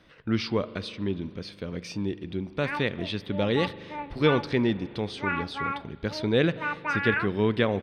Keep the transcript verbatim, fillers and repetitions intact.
Le choix assumé de ne pas se faire vacciner et de ne pas faire les gestes barrières pourrait entraîner des tensions bien sûr entre les personnels. Ces quelques regards en